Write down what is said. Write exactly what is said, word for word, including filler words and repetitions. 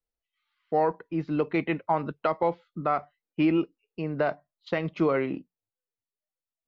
fort is located on the top of the hill in the sanctuary.